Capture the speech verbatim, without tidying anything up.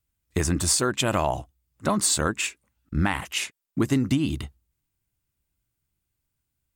isn't to search at all. Don't search. Match with Indeed.